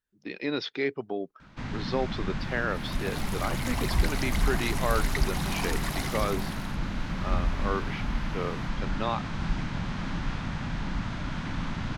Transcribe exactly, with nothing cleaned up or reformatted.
the inescapable results of the tariffs hit, that I think it's going to be pretty hard for them to shake, because, uh, or to, to not